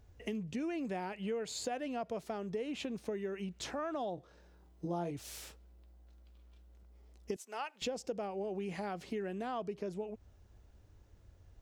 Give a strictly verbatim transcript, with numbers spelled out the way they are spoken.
in doing that, you're setting up a foundation for your eternal life. It's not just about what we have here and now, because what